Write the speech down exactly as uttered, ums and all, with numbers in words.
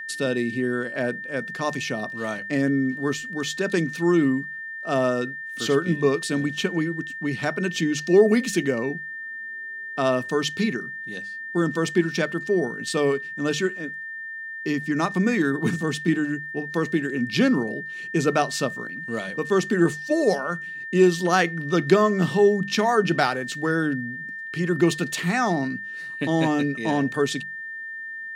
study here at, at the coffee shop. Right. And we're we're stepping through uh, certain Peter. books, and yes. we ch- we we happen to choose four weeks ago uh, First Peter. Yes. We're in First Peter chapter four. And so unless you're if you're not familiar with First Peter, well, First Peter in general is about suffering. Right. But First Peter four is like the gung-ho charge about it. It's where Peter goes to town on yeah. on persecution.